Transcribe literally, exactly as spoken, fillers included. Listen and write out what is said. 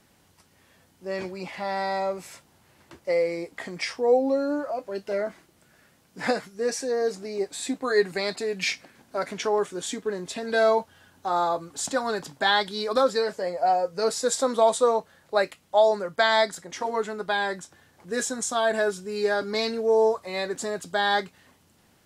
Then we have a controller up right there. This is the Super Advantage uh, controller for the Super Nintendo. Um, still in its baggie. Oh, that was the other thing. Uh, those systems also, like, all in their bags. The controllers are in the bags. This inside has the uh, manual, and it's in its bag.